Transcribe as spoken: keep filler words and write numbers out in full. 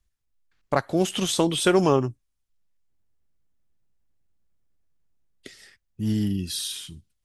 para a construção do ser humano. Isso.